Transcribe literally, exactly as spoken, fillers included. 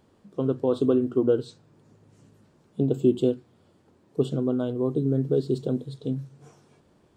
from the possible intruders in the future. Question number nine. What is meant by system testing?